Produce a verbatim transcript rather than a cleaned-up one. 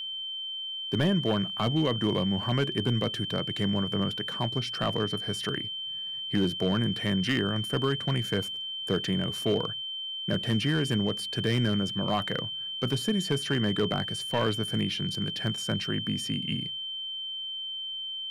The man born Abu Abdullah Muhammad ibn Battuta became one of the most accomplished travelers of history. He was born in Tangier on February twenty-fifth, thirteen oh four. Now, Tangier is in what's today known as Morocco, but the city's history may go back as far as the Phoenicians in the tenth century B C E.